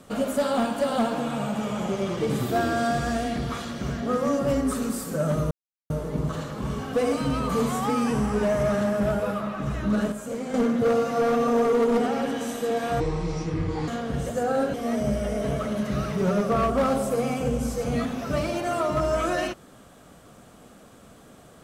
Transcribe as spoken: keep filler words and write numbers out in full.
Guitar talking, if I'm moving too slow, baby, please speed up my tempo. Stuck in your rotation, rain over.